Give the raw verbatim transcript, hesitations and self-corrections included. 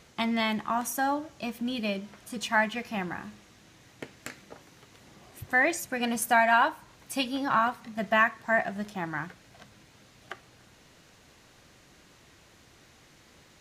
and then also, if needed, to charge your camera. First, we're going to start off taking off the back part of the camera.